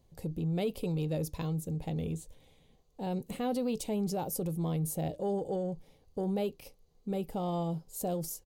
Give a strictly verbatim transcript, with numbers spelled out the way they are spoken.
could be making me those pounds and pennies. Um, how do we change that sort of mindset, or or or make make ourselves